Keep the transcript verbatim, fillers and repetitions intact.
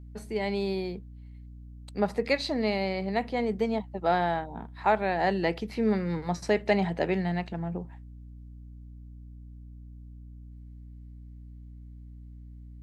بس يعني ما افتكرش ان هناك يعني الدنيا هتبقى حر اقل. اكيد في م- مصايب تانية هتقابلنا هناك لما نروح.